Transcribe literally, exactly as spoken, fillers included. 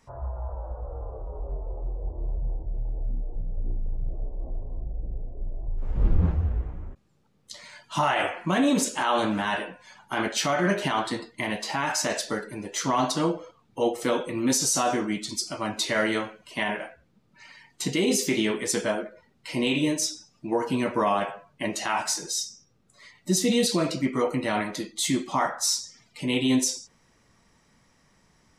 Hi, my name is Alan Madden. I'm a chartered accountant and a tax expert in the Toronto, Oakville, and Mississauga regions of Ontario, Canada. Today's video is about Canadians working abroad and taxes. This video is going to be broken down into two parts: Canadians